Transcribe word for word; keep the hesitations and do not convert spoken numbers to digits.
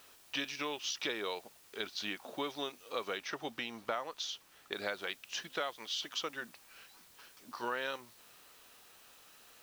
digital scale. It's the equivalent of a triple beam balance. It has a two thousand six hundred gram